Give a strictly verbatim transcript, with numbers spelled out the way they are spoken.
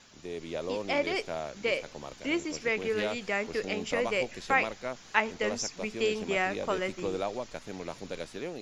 de Villalón y de esta, de esta comarca. This is regularly done pues, to ensure that five items retain their quality. Del agua que hacemos la Junta de Castilla y León.